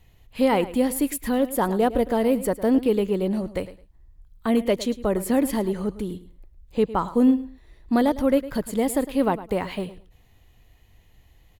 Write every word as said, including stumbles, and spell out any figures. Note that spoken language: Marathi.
हे ऐतिहासिक स्थळ चांगल्या प्रकारे जतन केले गेले नव्हते आणि त्याची पडझड झाली होती हे पाहून मला थोडे खचल्यासारखे वाटते आहे.